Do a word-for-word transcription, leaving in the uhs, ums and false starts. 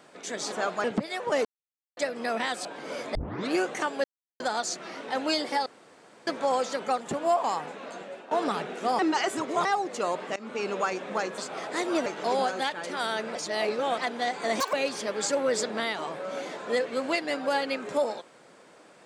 So I've been away, don't know how. You come with us and we'll help. The boys have gone to war. Oh my God! And it's a wild job then, being away. Wait, and you know, oh, at that days. time, there you are. And the, the waiter was always a male. The, the women weren't important.